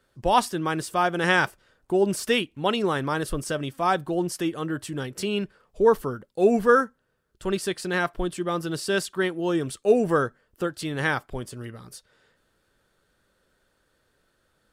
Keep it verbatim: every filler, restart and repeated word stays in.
Boston, minus five and a half. Golden State, money line, minus one seventy-five. Golden State under two nineteen. Horford, over twenty-six and a half points, rebounds, and assists. Grant Williams, over thirteen and a half points and rebounds.